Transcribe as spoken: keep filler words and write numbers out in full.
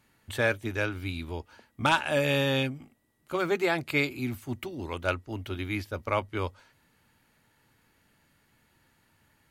concerti dal vivo, ma eh, come vedi anche il futuro dal punto di vista proprio